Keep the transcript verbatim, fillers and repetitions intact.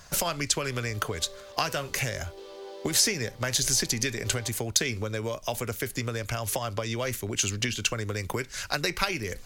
Find me twenty million quid. I don't care. We've seen it. Manchester City did it in twenty fourteen when they were offered a fifty million pounds fine by UEFA, which was reduced to twenty million quid, and they paid it.